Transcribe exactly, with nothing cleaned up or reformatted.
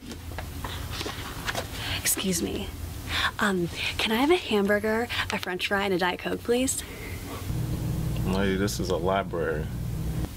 Excuse me. Um, can I have a hamburger, a French fry, and a Diet Coke, please? Lady, this is a library.